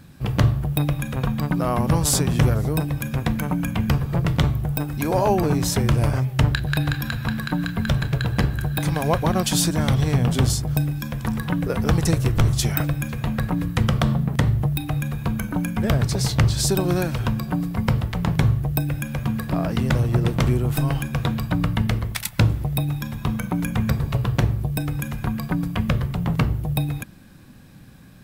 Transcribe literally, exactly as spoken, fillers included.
No, don't say you gotta go. You always say that. Come on, why, why don't you sit down here and just let, let me take your picture. Yeah, just just sit over there. Uh, you know you look beautiful.